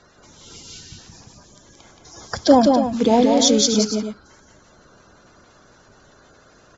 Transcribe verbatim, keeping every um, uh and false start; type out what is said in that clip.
Кто в реальной жизни?